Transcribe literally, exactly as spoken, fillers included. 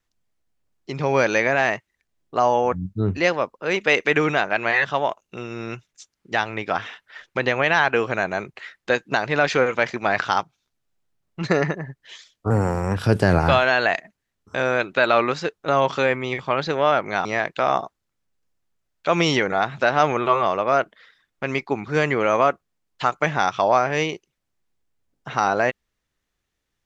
อินโทรเวิร์เลยก็ได้เราอืมเรียกแบบเอ้ยไปไปดูหนังกันไหมเขาบอกอืมยังดีกว่ามันยังไม่น่าดูขนาดนั้นแต่หนังที่เราชวนไปคือ Minecraft อ่าเข้าใจละก็นั่นแหละเออแต่เรารู้สึกเราเคยมีความรู้สึกว่าแบบเหงาเนี้ยก็ก็มีอยู่นะแต่ถ้าหมดเราเหงาเราก็มันมีกลุ่มเพื่อนอยู่เราก็ทักไปหาเขาว่าเฮ้ยหาอะไร